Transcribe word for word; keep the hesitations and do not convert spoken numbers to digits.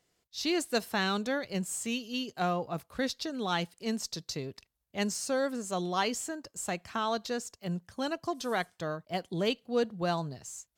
She is the founder and C E O of Christian Life Institute and serves as a licensed psychologist and clinical director at Lakewood Wellness.